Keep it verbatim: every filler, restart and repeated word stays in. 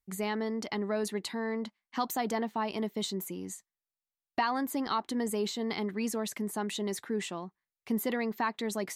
examined and rows returned helps identify inefficiencies. Balancing optimization and resource consumption is crucial, considering factors like